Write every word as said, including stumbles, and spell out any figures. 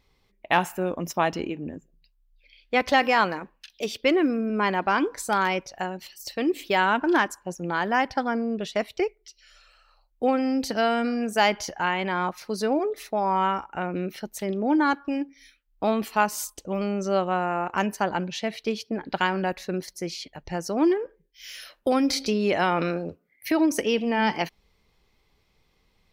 erste und zweite Ebene sind. Ja, klar, gerne. Ich bin in meiner Bank seit äh, fast fünf Jahren als Personalleiterin beschäftigt und ähm, seit einer Fusion vor ähm, vierzehn Monaten umfasst unsere Anzahl an Beschäftigten dreihundertfünfzig Personen und die ähm, Führungsebene